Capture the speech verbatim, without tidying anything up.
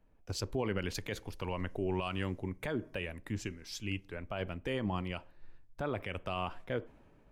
Tässä puolivälissä keskustelua me kuullaan jonkun käyttäjän kysymys liittyen päivän teemaan, ja tällä kertaa käy...